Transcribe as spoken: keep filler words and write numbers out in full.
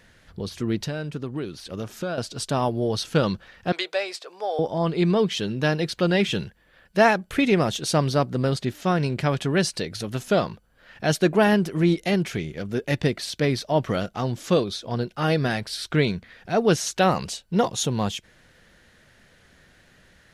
was to return to the roots of the first Star Wars film and be based more on emotion than explanation. That pretty much sums up the most defining characteristics of the film. As the grand re-entry of the epic space opera unfolds on an IMAX screen, I was stunned, not so much